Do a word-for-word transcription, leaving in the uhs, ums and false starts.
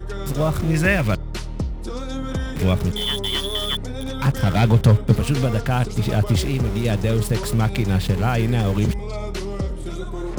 ברוח מזה, אבל... ברוח מזה. את הרג אותו, ופשוט בדקה ה-תשעים הגיעה דאוס אקס מאקינה שלה, הנה ההורים...